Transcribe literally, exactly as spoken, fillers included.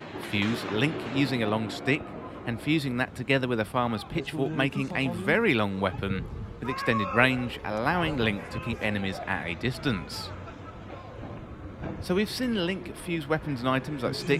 Fuse Link using a long stick and fusing that together with a farmer's pitchfork, making a very long weapon with extended range, allowing Link to keep enemies at a distance. So we've seen Link fuse weapons and items like stick,